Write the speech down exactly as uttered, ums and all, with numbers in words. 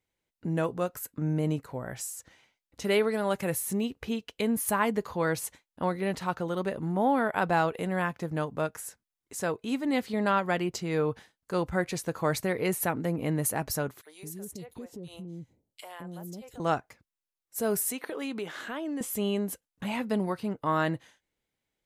Notebooks mini course. Today, we're going to look at a sneak peek inside the course, and we're going to talk a little bit more about interactive notebooks. So even if you're not ready to go purchase the course, there is something in this episode for you. So stick with me and let's take a look. So secretly behind the scenes, I have been working on